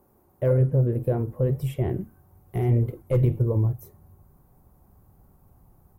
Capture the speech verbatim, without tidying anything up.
a Republican politician and a diplomat.